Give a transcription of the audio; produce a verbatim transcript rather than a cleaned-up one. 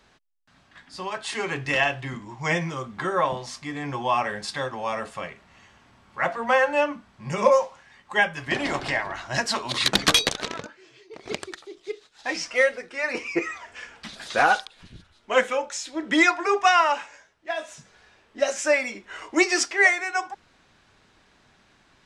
So what should a dad do when the girls get into water and start a water fight? Reprimand them? No. Grab the video camera. That's what we should do. I scared the kitty. That, my folks, would be a blooper. Yes. Yes, Sadie. We just created a